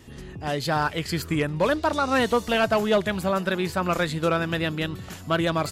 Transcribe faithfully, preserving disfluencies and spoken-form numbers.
eh, ja existien. Volem parlar de tot plegat avui al temps de l'entrevista amb la regidora de Medi Ambient, Maria Marçal.